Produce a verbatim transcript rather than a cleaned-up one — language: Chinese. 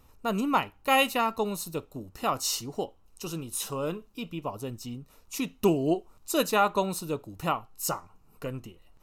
那你买该家公司的股票期货，就是你存一笔保证金去赌这家公司的股票涨跟跌。